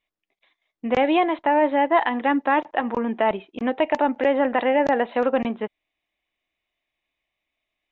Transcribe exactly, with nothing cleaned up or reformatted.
Debian està basada en gran part en voluntaris i no té cap empresa al darrere de la seva organització.